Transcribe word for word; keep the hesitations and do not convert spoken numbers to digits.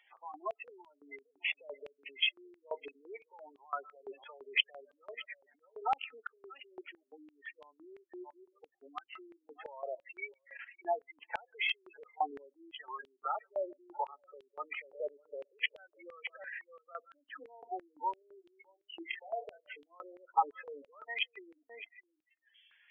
خانات مالی بیشتر دادرشی یا به نوعی با اونها از در چالش در بیاد کمک میکنه که جمهوری اسلامی به یک حکومت متعارفی نزدیکتر بشه، به خانواده جهانی برگردی، با همکاری‌هاش از در چالش در بیاد و بتونه به عنوان یک کشور در کنار همسایگانش